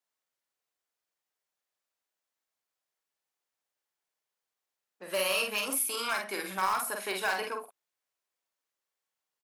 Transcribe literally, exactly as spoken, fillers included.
Vem, vem sim, Matheus. Nossa, feijoada que eu